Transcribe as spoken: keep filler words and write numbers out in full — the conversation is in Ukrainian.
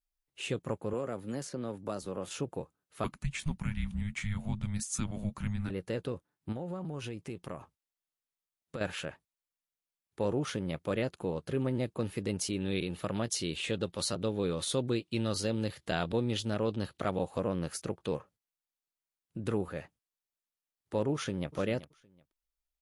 що прокурора внесено в базу розшуку, фактично прирівнюючи його до місцевого криміналітету, мова може йти про: перше. Порушення порядку отримання конфіденційної інформації щодо посадової особи іноземних та або міжнародних правоохоронних структур. Друге. Порушення порядку